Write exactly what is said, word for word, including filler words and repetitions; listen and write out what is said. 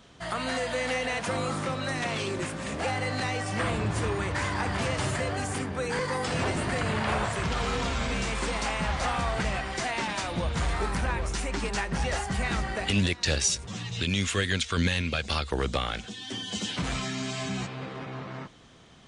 I'm living in that dream from the haters. Got a nice ring to it. I guess every superhero need his theme music. No one man should have all that power. The clock's ticking, I just count the Invictus, the new fragrance for men by Paco Rabanne.